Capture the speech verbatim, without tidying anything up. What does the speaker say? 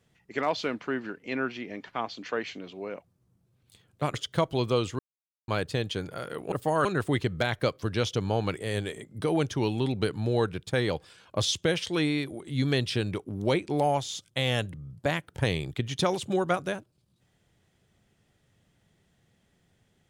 It can also improve your energy and concentration as well. Doctor, a couple of those my attention. Uh, I wonder if we could back up for just a moment and go into a little bit more detail, especially you mentioned weight loss and back pain. Could you tell us more about that?